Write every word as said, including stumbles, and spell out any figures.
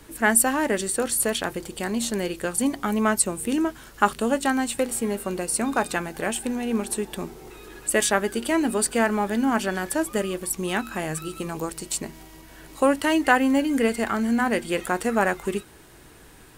Ֆրանսահայ ռեժիսոր Սերժ Ավետիքյանի «Շների կղզին» անիմացիոն ֆիլմը հաղթող է ճանաչվել Սինեֆոնդասիոն կարճամետրաժ ֆիլմերի մրցույթում։ Սերժ Ավետիքյանը ոսկե արմավենու արժանացած դեռևս միակ հայ ազգի կինոգործիչն է։ Խորհրդային տարիներին գրեթե անհնար էր երկաթե վարագույրի